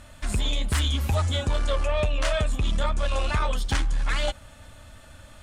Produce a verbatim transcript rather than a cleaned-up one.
Z N T, you fucking with the wrong ones. We dumping on our street. I ain't